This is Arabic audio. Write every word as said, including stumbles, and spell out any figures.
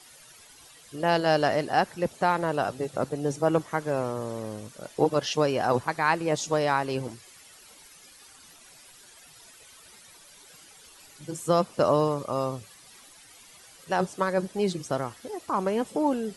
لا لا لا، الاكل بتاعنا لا بيبقى بالنسبه لهم حاجه اوفر شويه او حاجه عاليه شويه عليهم. بالظبط اه اه. لا بس ما عجبتنيش بصراحه، هي طعميه فول.